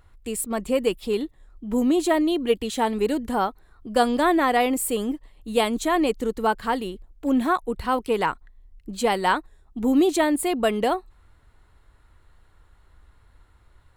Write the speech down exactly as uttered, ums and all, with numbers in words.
तीसमध्ये देखील, भूमिजांनी ब्रिटिशांविरुद्ध गंगा नारायण सिंग यांच्या नेतृत्वाखाली पुन्हा उठाव केला, ज्याला भूमिजांचे बंड